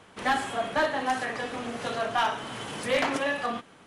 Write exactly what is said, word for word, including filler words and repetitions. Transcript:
त्या श्रद्धा त्यांना त्यांच्यातून मुक्त करतात. वेगवेगळ्या